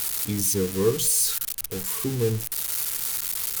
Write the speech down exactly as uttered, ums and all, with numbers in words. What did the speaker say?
is the worst of human